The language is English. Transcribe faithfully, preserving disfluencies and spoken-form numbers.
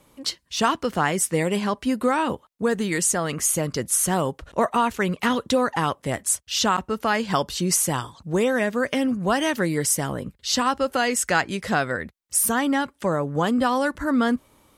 Shopify's there to help you grow. Whether you're selling scented soap or offering outdoor outfits, Shopify helps you sell. Wherever and whatever you're selling, Shopify's got you covered. Sign up for a one dollar per month